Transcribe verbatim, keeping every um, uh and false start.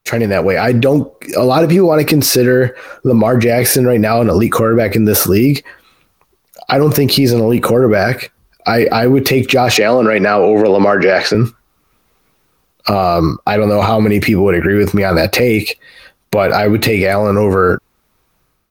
trending that way. I don't, a lot of people want to consider Lamar Jackson right now an elite quarterback in this league. I don't think he's an elite quarterback. I, I would take Josh Allen right now over Lamar Jackson. Um, I don't know how many people would agree with me on that take, but I would take Allen over